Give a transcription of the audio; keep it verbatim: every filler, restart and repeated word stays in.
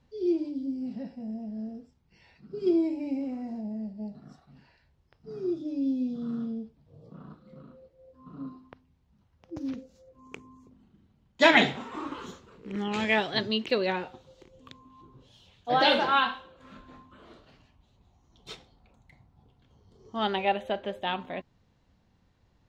Yes. Yes. Gimme! No, I gotta let me go out. Alexa off. Hold on, I gotta set this down first.